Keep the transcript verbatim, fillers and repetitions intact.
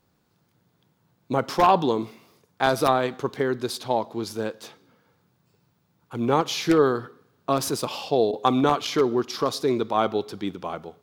My problem as I prepared this talk was that I'm not sure us as a whole, I'm not sure we're trusting the Bible to be the Bible.